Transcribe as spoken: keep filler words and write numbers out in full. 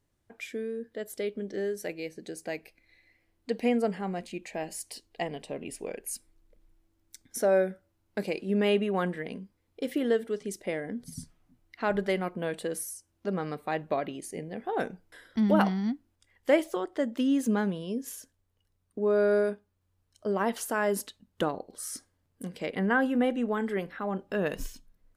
true that statement is. I guess it just like depends on how much you trust Anatoly's words. So, okay, you may be wondering, if he lived with his parents, how did they not notice the mummified bodies in their home? Mm-hmm. Well, they thought that these mummies were life-sized dolls. Okay, and now you may be wondering how on earth